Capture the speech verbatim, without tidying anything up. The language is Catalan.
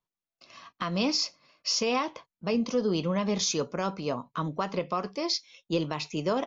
A més, Seat va introduir una versió pròpia amb quatre portes i el bastidor